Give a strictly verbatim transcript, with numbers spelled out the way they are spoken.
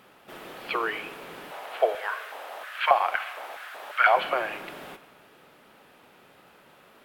three, four, five. Baofeng.